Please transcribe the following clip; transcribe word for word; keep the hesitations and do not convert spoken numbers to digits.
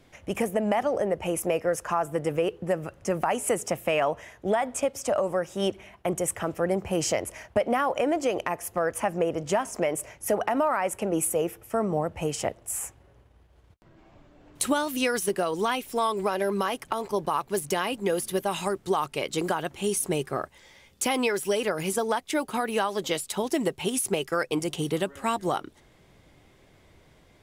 Because the metal in the pacemakers caused the, dev the devices to fail, led tips to overheat and discomfort in patients. But now imaging experts have made adjustments so M R Is can be safe for more patients. Twelve years ago, lifelong runner Mike Unkelbach was diagnosed with a heart blockage and got a pacemaker. Ten years later, his electrocardiologist told him the pacemaker indicated a problem.